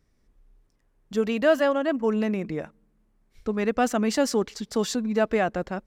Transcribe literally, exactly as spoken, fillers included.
जो रीडर्स हैं उन्होंने बोलने नहीं दिया, तो मेरे पास हमेशा सोशल मीडिया पे आता था